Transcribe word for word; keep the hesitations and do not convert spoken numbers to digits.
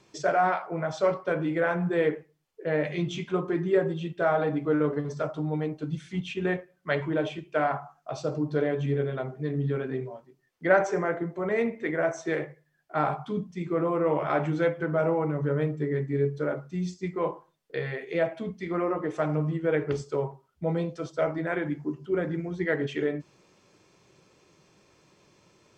Sarà una sorta di grande eh, enciclopedia digitale di quello che è stato un momento difficile, ma in cui la città ha saputo reagire nella, nel migliore dei modi. Grazie a Marco Imponente, grazie a tutti coloro, a Giuseppe Barone ovviamente che è il direttore artistico, eh, e a tutti coloro che fanno vivere questo momento straordinario di cultura e di musica che ci rende